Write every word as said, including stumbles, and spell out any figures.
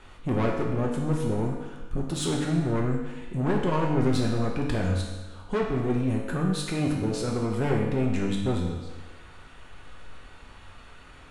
He wiped the blood from the floor, put the surgery in order, and went on with his interrupted task, hoping that he had come scatheless out of a very dangerous business.